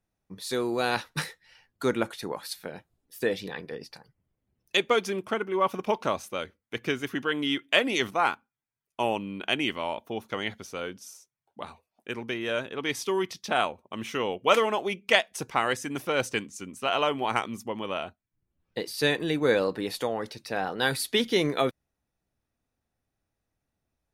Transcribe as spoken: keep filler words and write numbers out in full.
So, uh, good luck to us for thirty-nine days' time. It bodes incredibly well for the podcast, though, because if we bring you any of that on any of our forthcoming episodes, well, it'll be uh, it'll be a story to tell, I'm sure. Whether or not we get to Paris in the first instance, let alone what happens when we're there. It certainly will be a story to tell. Now, speaking of